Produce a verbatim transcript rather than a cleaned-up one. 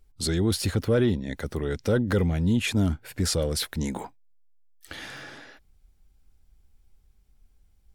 за его стихотворение, которое так гармонично вписалось в книгу.